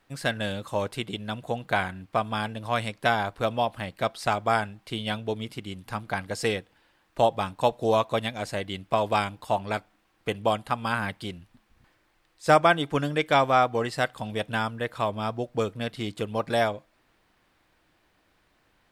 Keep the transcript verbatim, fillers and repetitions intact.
เสนอขอที่ดินนําโครงการประมาณหนึ่งร้อยเฮกตาร์เพื่อมอบให้กับชาวบ้านที่ยังบ่มีที่ดินทำการเกษตรเพราะบางครอบครัวก็ยังอาศัยดินเปล่าวางของรัฐเป็นบ่อนทำมาหากินชาวบ้านอีกผู้นึงได้กล่าวว่าบริษัทของเวียดนามได้เข้ามาบุกเบิกเนื้อที่จนหมดแล้ว